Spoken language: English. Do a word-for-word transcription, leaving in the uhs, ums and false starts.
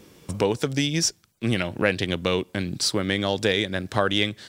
both of these, you know, renting a boat and swimming all day and then partying,